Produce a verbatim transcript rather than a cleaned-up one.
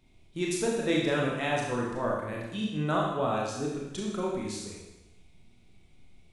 He had spent the day down at Asbury Park and had eaten not wisely but too copiously.